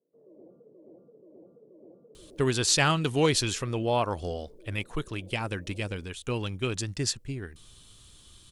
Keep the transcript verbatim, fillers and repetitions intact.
There was a sound of voices from the waterhole, and they quickly gathered together their stolen goods and disappeared.